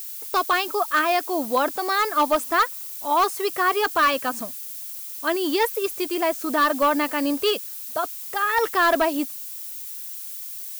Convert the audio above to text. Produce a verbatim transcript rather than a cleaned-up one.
तपाईँको आयको वर्तमान अवस्था अस्वीकार्य पाएका छौँ अनि यस स्थितिलाई सुधार गर्नका निम्ति तत्काल कारबाही